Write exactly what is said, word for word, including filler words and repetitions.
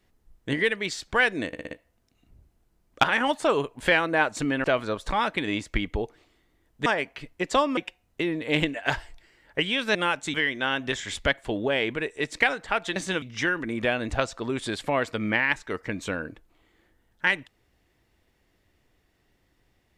They're going to be spreading it. I also found out some stuff as I was talking to these people. Like, it's all like, in, in uh, I use the Nazi very non-disrespectful way, but it, it's got a touch of Germany down in Tuscaloosa as far as the masks are concerned. I